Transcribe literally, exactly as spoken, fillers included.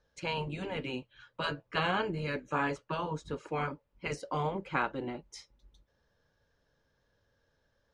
maintain unity, but Gandhi advised Bose to form his own cabinet.